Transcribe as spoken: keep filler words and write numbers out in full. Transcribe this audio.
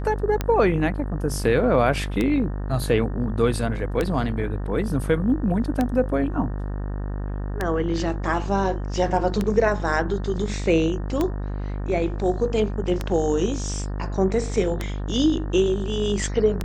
tempo depois, né, que aconteceu. Eu acho que, não sei, um, dois anos depois, um ano e meio depois, não foi mu- muito tempo depois, não. Não, ele já tava, já tava tudo gravado, tudo feito. E aí, pouco tempo depois, aconteceu. E ele escreveu.